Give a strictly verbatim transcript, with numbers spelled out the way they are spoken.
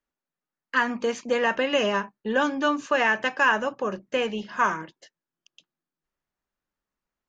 Antes de la pelea, London fue atacado por Teddy Hart.